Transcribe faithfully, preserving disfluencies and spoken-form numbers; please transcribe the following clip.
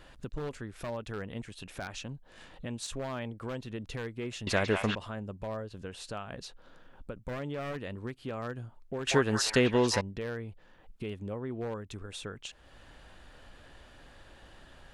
The poultry followed her in interested fashion, and swine grunted interrogations at her from behind the bars of their sties. But barnyard and rickyard, orchard and stables and dairy gave no reward to her search.